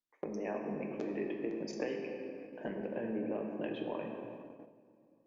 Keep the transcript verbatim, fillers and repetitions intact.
from the album included "Big Mistake" and "Only Love Knows Why".